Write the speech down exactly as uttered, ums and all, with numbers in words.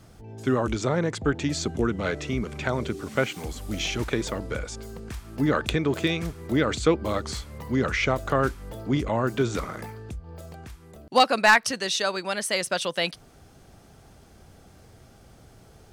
Through our design expertise supported by a team of talented professionals, we showcase our best. We are Kindle King, we are Soapbox, we are Shopcart, we are design. Welcome back to the show. We want to say a special thank you